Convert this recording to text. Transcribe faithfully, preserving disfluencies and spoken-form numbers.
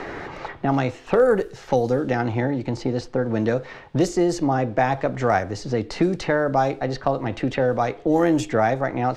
Now my third folder down here, you can see this third window, this is my backup drive. This is a two terabyte, I just call it my two terabyte orange drive. Right now